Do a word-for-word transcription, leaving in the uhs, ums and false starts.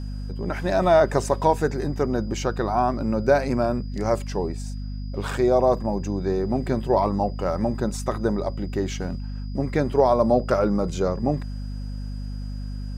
ونحن أنا كثقافة الإنترنت بشكل عام إنه دائما you have choice، الخيارات موجودة. ممكن تروح على الموقع، ممكن تستخدم الابليكيشن، ممكن تروح على موقع المتجر، ممكن